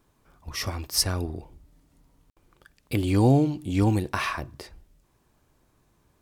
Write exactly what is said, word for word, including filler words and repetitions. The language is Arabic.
وشو عم تساووا؟ اليوم يوم الأحد،